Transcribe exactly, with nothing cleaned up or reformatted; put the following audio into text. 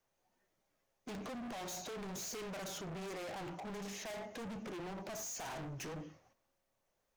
Il composto non sembra subire alcun effetto di primo passaggio.